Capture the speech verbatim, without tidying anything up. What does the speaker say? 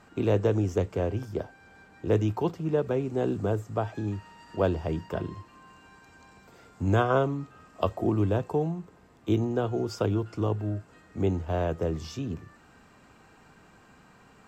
إلى دم زكريا الذي قتل بين المذبح والهيكل. نعم أقول لكم إنه سيطلب من هذا الجيل.